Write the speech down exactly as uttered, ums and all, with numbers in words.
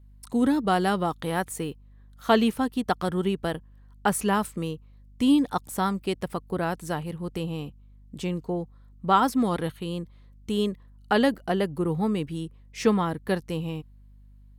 कूरा बाला वाक़यात से ख़लीफ़ा की तक़र्रुरी पर असलाफ़ में तीन अक़साम के तफ़क्कुरात ज़ाहिर होते हैं, जिनको बाज़ मौर्रिख़ीन तीन अलग अलग ग्रोहों में भी शुमार करते हैं।